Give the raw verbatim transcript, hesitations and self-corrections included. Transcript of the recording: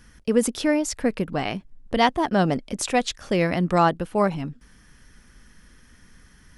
It was a curious, crooked way, but at that moment it stretched clear and broad before him.